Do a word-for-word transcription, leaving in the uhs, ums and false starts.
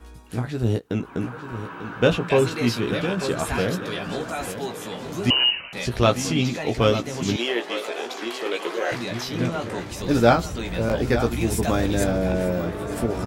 Daar zit een, een, een best wel positieve intentie achter. Die zich laat zien op een manier die niet zo lekker werkt. Ja. Inderdaad. Uh, ik heb dat bijvoorbeeld op mijn uh, vorige